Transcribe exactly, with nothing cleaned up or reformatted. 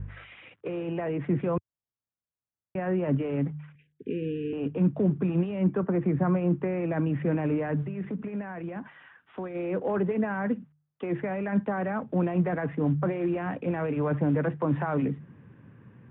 Eh, la decisión de ayer, eh, en cumplimiento precisamente de la misionalidad disciplinaria, fue ordenar que se adelantara una indagación previa en averiguación de responsables.